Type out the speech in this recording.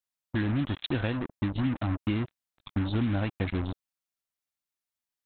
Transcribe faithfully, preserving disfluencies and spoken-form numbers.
Le nom de Sirel désigne un gué, une zone marécageuse.